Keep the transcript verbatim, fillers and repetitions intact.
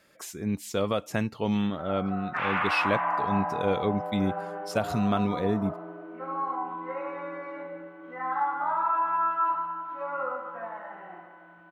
ins Serverzentrum ähm, äh, geschleppt und äh, irgendwie Sachen manuell, die